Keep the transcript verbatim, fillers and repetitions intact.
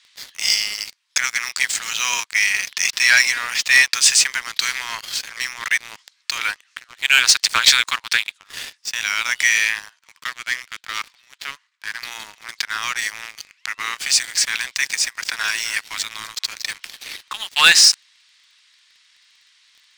y creo que nunca influyó que esté alguien o no esté, entonces siempre mantuvimos el mismo ritmo todo el año. Me imagino la satisfacción del cuerpo técnico, ¿no? Sí, la verdad que el cuerpo técnico trabaja mucho, tenemos un entrenador y un preparador físico excelente que siempre están ahí apoyándonos todo el tiempo. ¿Cómo podés